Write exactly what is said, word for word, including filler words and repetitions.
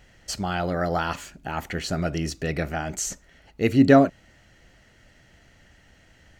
smile or a laugh after some of these big events. If you don't,